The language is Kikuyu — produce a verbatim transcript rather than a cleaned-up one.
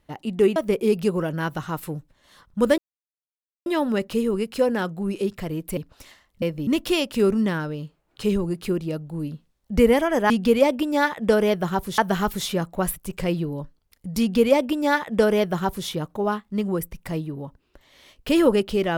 indo yothe ĩngĩgũra na thahabu. Mũthenya ũmwe kĩihũ gĩkĩona ngui ĩikarĩte thĩ. Nĩkĩĩ kĩũru nawe? Kĩihũ gĩkĩũria ngui. Ndĩrerorera ndingĩrĩa nginya ndore thahabu thahabu ciakwa citikaiywo. Ndingĩrĩa nginya ndore thahabu ciakwa nĩguo citikaiywo. Kĩihũ gĩkĩra